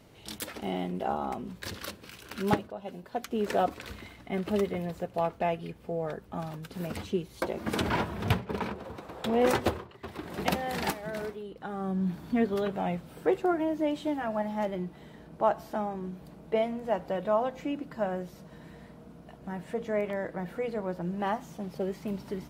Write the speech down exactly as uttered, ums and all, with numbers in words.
And um, might go ahead and cut these up and put it in a Ziploc baggie for um, to make cheese sticks with. And I already, um, here's a little of my fridge organization. I went ahead and bought some bins at the Dollar Tree because my refrigerator, my freezer was a mess, and so this seems to